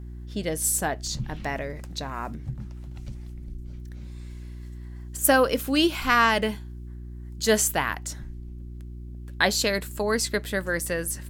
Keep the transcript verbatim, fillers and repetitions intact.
he does such a better job. So if we had just that, I shared four scripture verses